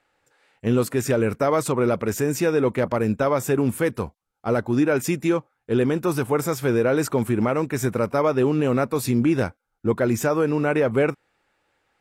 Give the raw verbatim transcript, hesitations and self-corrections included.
en los que se alertaba sobre la presencia de lo que aparentaba ser un feto. Al acudir al sitio, elementos de fuerzas federales confirmaron que se trataba de un neonato sin vida, localizado en un área verde